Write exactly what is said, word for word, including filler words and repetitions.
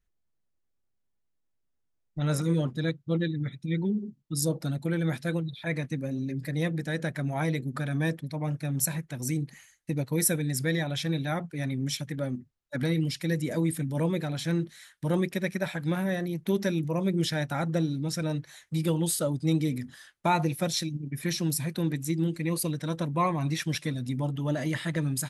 انا زي ما قلت لك كل اللي محتاجه بالظبط، انا كل اللي محتاجه ان الحاجه تبقى الامكانيات بتاعتها كمعالج وكرامات، وطبعا كمساحه تخزين تبقى كويسه بالنسبه لي علشان اللعب. يعني مش هتبقى قابلاني المشكله دي قوي في البرامج، علشان برامج كده كده حجمها يعني توتال البرامج مش هيتعدى مثلا جيجا ونص او اتنين جيجا. بعد الفرش اللي بيفرشوا مساحتهم بتزيد ممكن يوصل ل ثلاثة اربعة، ما عنديش مشكله دي برضو ولا اي حاجه من مساحه